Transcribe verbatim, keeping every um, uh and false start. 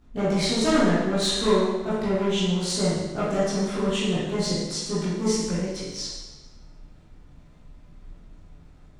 Lady Susanna was full of the original sin of that unfortunate visit to the Disabilities.